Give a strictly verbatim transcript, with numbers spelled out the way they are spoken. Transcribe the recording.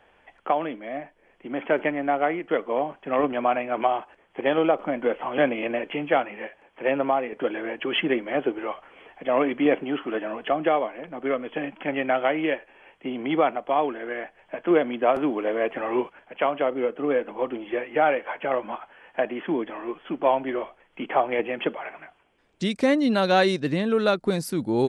ကောင်းနိုင်မယ်ဒီ Mister Kenyan Nagai အတွက်ကောကျွန်တော်တို့မြန်မာနိုင်ငံမှာသတင်းလွတ်လပ်ခွင့်အတွက်ဆောင်ရွက်နေရတဲ့အချင်းကြနေတဲ့သတင်းသမားတွေအတွက်လည်းပဲအကျိုးရှိနိုင်မယ်ဆိုပြီးတော့ကျွန်တော်တို့ A P F News ကိုလည်းကျွန်တော်တို့အကြောင်းကြားပါတယ်နောက်ပြီးတော့ Mister Kenyan Nagai ရဲ့ဒီမိဘနှစ်ပါးကိုလည်းပဲသူ့ရဲ့မိသားစုကိုလည်းပဲကျွန်တော်တို့အကြောင်းကြားပြီးတော့သူတို့ရဲ့သဘောတူညီချက်ရတဲ့အခါကျတော့မှအဲဒီစုကိုကျွန်တော်တို့စုပေါင်းပြီးတော့တည်ထောင်ခဲ့ခြင်းဖြစ်ပါတယ်ခင်ဗျဒီ Kenyan Nagai သတင်းလွတ်လပ်ခွင့်စုကို